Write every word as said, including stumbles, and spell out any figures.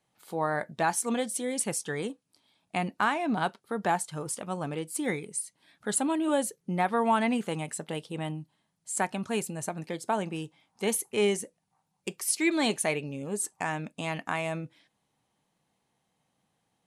for Best Limited Series History, and I am up for Best Host of a Limited Series. For someone who has never won anything except I came in second place in the seventh grade spelling bee, this is extremely exciting news, um, and I am